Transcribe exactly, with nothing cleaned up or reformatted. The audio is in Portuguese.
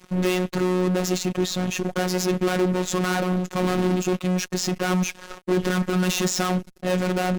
Dentro das instituições, o caso exemplar o Bolsonaro, falando nos últimos que citamos, o Trump é uma exceção, é verdade,